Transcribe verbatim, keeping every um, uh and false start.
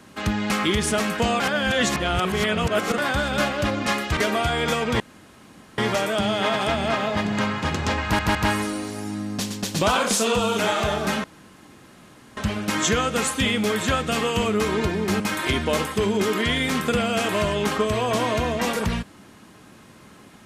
Isang porres niya minobatra que mai lo oblidará. Barcelona, jo t'estimo i jo t'adoro i porto dintre del cor